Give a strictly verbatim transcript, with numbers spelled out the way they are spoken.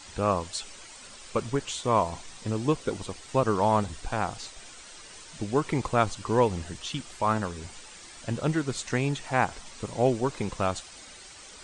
doves, but which saw, in a look that was a flutter on and past, the working-class girl in her cheap finery, and under the strange hat that all working-class